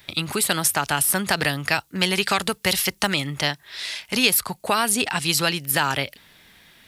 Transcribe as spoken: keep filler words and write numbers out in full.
in cui sono stata a Santa Branca me le ricordo perfettamente. Riesco quasi a visualizzare